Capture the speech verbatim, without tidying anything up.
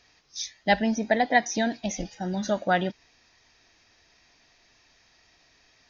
La principal atracción es el famoso acuario.